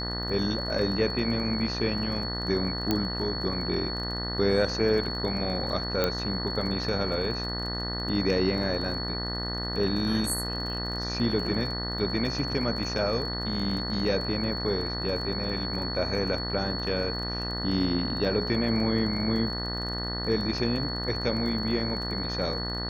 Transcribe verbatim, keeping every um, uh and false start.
Él, él ya tiene un diseño de un pulpo donde puede hacer como hasta cinco camisas a la vez y de ahí en adelante. Él sí lo tiene, lo tiene sistematizado y, y ya tiene pues ya tiene el montaje de las planchas y ya lo tiene muy muy el diseño está muy bien optimizado.